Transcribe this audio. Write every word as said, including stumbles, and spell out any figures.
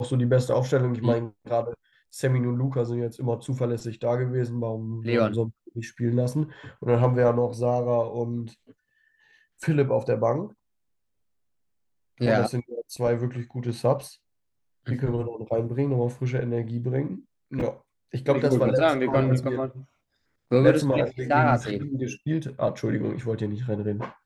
so die beste Aufstellung. Ich meine, gerade Sammy und Luca sind jetzt immer zuverlässig da gewesen, warum Leon so nicht spielen lassen. Und dann haben wir ja noch Sarah und Philipp auf der Bank. Und ja. Das sind ja zwei wirklich gute Subs. Die können wir dann reinbringen, nochmal frische Energie bringen. Ja, ich glaube, das war letztes sagen, Mal, als wir, wir letztes Mal, als wir gegen Schweden gespielt. Ah, Entschuldigung, ich wollte hier nicht reinreden.